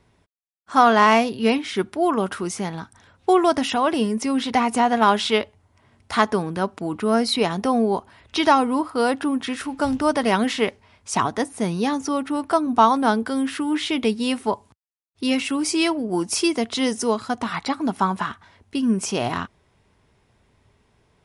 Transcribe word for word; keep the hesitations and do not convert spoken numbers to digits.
后来原始部落出现了，部落的首领就是大家的老师。他懂得捕捉驯养动物，知道如何种植出更多的粮食，晓得怎样做出更保暖更舒适的衣服，也熟悉武器的制作和打仗的方法，并且呀、啊